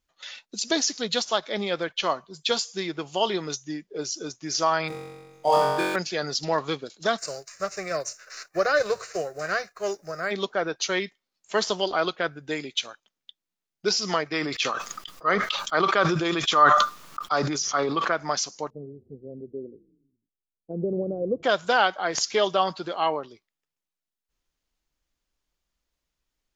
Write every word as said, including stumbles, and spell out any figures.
It's basically just like any other chart. It's just the the volume is the is, is designed differently and is more vivid. That's all, nothing else. What I look for when I call when I look at a trade, first of all, I look at the daily chart. This is my daily chart, right? I look at the daily chart. I just I look at my support and resistance on the daily, and then when I look at that, I scale down to the hourly.